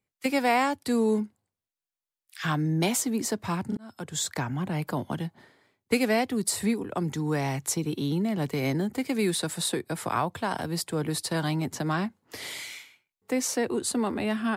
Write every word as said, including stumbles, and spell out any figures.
Det kan være, at du har massevis af partnere, og du skammer dig ikke over det. Det kan være, at du er i tvivl, om du er til det ene eller det andet. Det kan vi jo så forsøge at få afklaret, hvis du har lyst til at ringe ind til mig. Det ser ud som om, at jeg har